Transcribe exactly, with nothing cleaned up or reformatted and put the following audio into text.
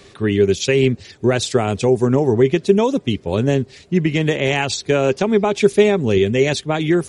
or the same restaurants over and over. We get to know the people. And then you begin to ask, uh, tell me about your family. And they ask about your